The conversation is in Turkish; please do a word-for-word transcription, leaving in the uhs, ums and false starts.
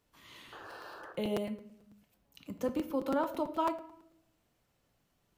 Ee, tabii fotoğraf toplar